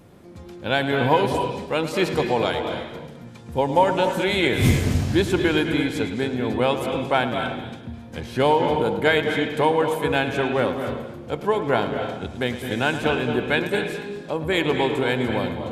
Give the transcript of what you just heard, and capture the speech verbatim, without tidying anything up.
And I'm your host, Francisco Colaica. For more than three years, Visibilities has been your wealth companion, a show that guides you towards financial wealth, a program that makes financial independence available to anyone.